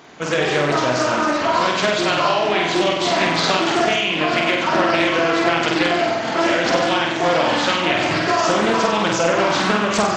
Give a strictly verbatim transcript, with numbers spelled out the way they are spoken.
There, Joey Chestnut. Joey Chestnut always looks in some pain as he gets toward the end of this competition. There's the Black Widow, Sonya. Sonya Thomas. I don't know if she's on the top.